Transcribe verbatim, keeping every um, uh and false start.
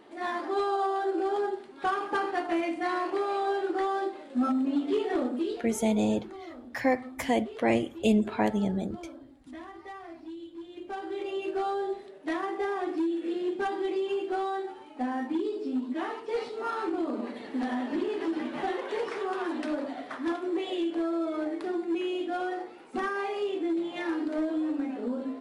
Presented Kirkcudbright in Parliament.